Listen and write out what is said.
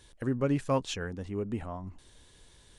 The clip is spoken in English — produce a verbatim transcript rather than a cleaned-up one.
Everybody felt sure that he would be home.